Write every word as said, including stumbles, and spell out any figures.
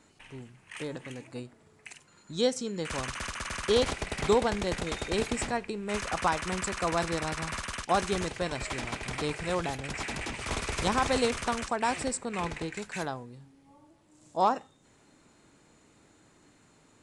पेड़ पे लग गई। ये सीन देखो, एक दो बंदे थे, एक इसका टीममेट अपार्टमेंट से कवर दे रहा था और ये मेरे पे रश ले रहा था। देख रहे हो डैमेज। यहाँ पे लेटता हूँ, फटाक से इसको नॉक दे के खड़ा हो गया और